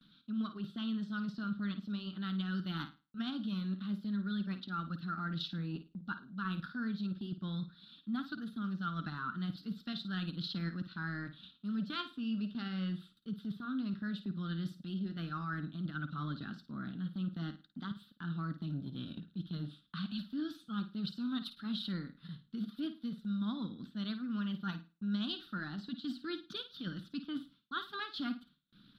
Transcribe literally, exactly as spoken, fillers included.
and what we say in the song is so important to me. And I know that Megan has done a really great job with her artistry by, by encouraging people. And that's what this song is all about. And it's, it's special that I get to share it with her and with Jesse, because it's a song to encourage people to just be who they are and, and don't apologize for it. And I think that that's a hard thing to do, because it feels like there's so much pressure to fit this mold that everyone is like made for us, which is ridiculous, because last time I checked,